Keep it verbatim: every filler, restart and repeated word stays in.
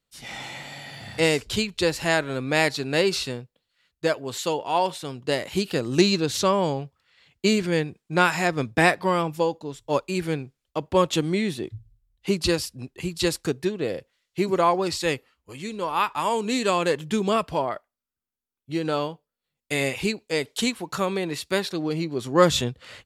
Yeah. And Keith just had an imagination that was so awesome that he could lead a song even not having background vocals or even a bunch of music. He just he just could do that. He would always say, well, you know, I, I don't need all that to do my part, you know? And he and Keith would come in, especially when he was rushing,